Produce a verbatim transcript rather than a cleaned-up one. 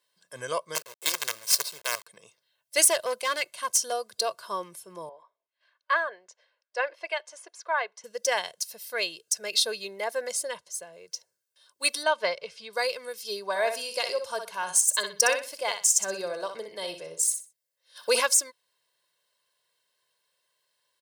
an allotment, or even on a city balcony. Visit organic catalogue dot com for more. And don't forget to subscribe to The Dirt for free to make sure you never miss an episode. We'd love it if you rate and review wherever you get your podcasts, and don't forget to tell your allotment neighbours. We have some